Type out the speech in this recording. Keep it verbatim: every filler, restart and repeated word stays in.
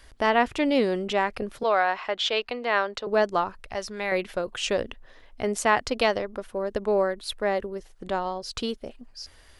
That afternoon Jack and Flora had shaken down to wedlock as married folk should, and sat together before the board spread with the dolls' tea things.